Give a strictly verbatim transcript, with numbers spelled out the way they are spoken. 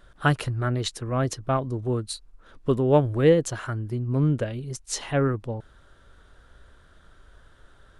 I can manage to write about the woods, but the one we're to hand in Monday is terrible.